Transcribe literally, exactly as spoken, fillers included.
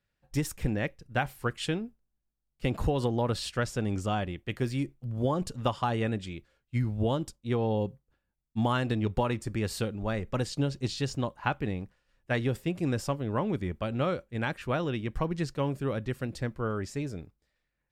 disconnect, that friction can cause a lot of stress and anxiety because you want the high energy. You want your mind and your body to be a certain way, but it's not, it's just not happening, that you're thinking there's something wrong with you. But no, in actuality, you're probably just going through a different temporary season.